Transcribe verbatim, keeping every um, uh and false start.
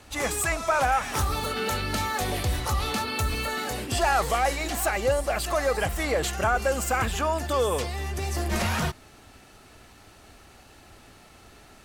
Sem parar. Já vai ensaiando as coreografias pra dançar junto.